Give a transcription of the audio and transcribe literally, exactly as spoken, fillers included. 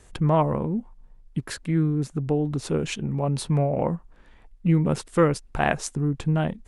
Tomorrow, excuse the bold assertion once more, you must first pass through tonight.